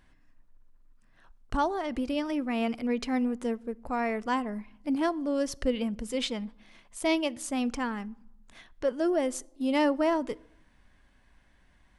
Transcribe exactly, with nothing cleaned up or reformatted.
Paula obediently ran and returned with the required ladder and helped Louis put it in position, saying at the same time, "But Louis, you know well that..."